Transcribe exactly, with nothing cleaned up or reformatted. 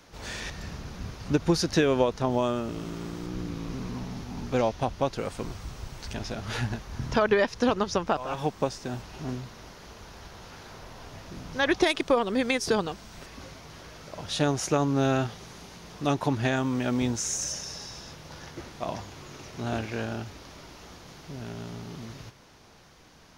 Det positiva var att han var en bra pappa, tror jag, för mig, kan jag säga. Tar du efter honom som pappa? Ja, jag hoppas det. Mm. När du tänker på honom, hur minns du honom? Ja, känslan eh, när han kom hem, jag minns ja, den här... Eh, eh,